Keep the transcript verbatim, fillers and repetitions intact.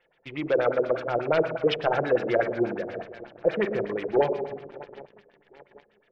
يجي بەرامبەر بە خانمان پێش تا هەر لە زیادبوون دا ئەتێکم بڵێ بۆ